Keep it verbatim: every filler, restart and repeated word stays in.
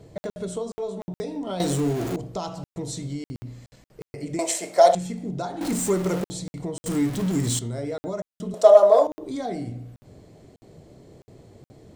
que as pessoas elas não têm mais o, o tato de conseguir é, identificar a dificuldade que foi para conseguir construir tudo isso, né? E agora que tudo está na mão, e aí?